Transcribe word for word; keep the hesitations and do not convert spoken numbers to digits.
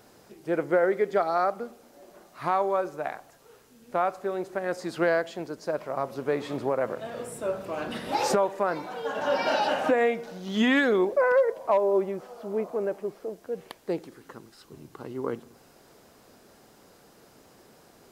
Did a very good job. How was that? Thoughts, feelings, fantasies, reactions, et cetera. Observations, whatever. That was so fun. So fun. Thank you. Oh, you sweet one. That feels so good. Thank you for coming, sweetie pie. You are.